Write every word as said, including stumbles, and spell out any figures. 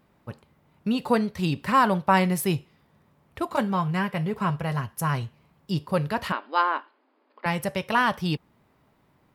มีคนถีบข้าลงไปนะสิทุกคนมองหน้ากันด้วยความประหลาดใจอีกคนก็ถามว่าใครจะไปกล้าถีบ